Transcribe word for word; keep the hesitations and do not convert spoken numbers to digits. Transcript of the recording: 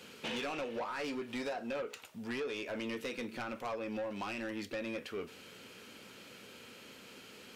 You don't know why he would do that note, really. I mean, you're thinking kind of probably more minor. He's bending it to a